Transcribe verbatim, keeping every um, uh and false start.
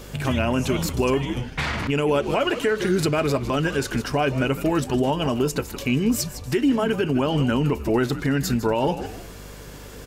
Kong Island to explode. You know what? Why would a character who's about as abundant as contrived metaphors belong on a list of kings? Diddy might have been well known before his appearance in Brawl,